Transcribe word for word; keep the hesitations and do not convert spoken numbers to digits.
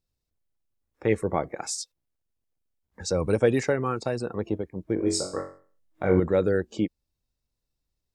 pay for podcasts. So, but if I do try to monetize it, I'm going to keep it completely separate. I would rather keep